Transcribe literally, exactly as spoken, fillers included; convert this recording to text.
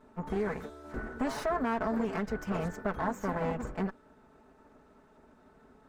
In theory. This show not only entertains but also aids in